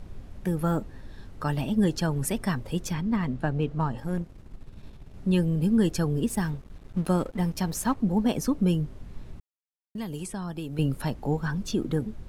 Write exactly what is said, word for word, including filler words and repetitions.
Từ vợ, có lẽ người chồng sẽ cảm thấy chán nản và mệt mỏi hơn. Nhưng nếu người chồng nghĩ rằng vợ đang chăm sóc bố mẹ giúp mình, là lý do để mình phải cố gắng chịu đựng.